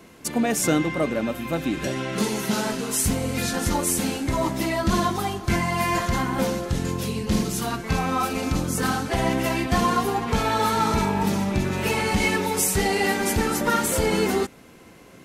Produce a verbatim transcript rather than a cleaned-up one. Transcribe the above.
Começando o programa Viva a Vida. Louvado sejas, ó Senhor, pela Mãe Terra, que nos acolhe, nos alegra e dá o pão. Queremos ser os teus parceiros.